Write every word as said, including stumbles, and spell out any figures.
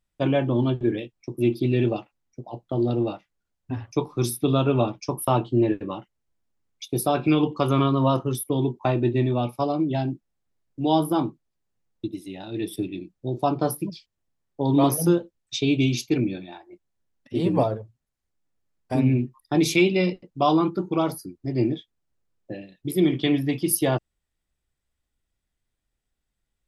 Karakterler de ona göre. Çok zekileri var. Çok aptalları var. Heh. Çok hırslıları var. Çok sakinleri var. İşte sakin olup kazananı var. Hırslı olup kaybedeni var falan. Yani muazzam bir dizi ya, öyle söyleyeyim. O fantastik Ben olması şeyi değiştirmiyor yani. iyi Dedim. bari. Ben Hmm, Hani şeyle bağlantı kurarsın. Ne denir? Ee, bizim ülkemizdeki siyasi